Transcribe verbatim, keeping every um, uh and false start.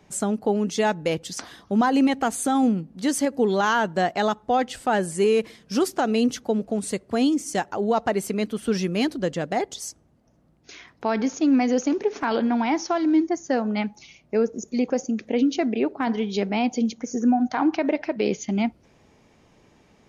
com diabetes. Uma alimentação desregulada, ela pode fazer justamente como consequência o aparecimento, o surgimento da diabetes? Pode sim, mas eu sempre falo, não é só alimentação, né? Eu explico assim que para a gente abrir o quadro de diabetes, a gente precisa montar um quebra-cabeça, né?